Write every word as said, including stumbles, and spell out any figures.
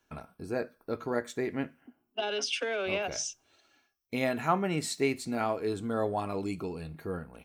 Is that a correct statement? That is true, okay. Yes. And how many states now is marijuana legal in currently?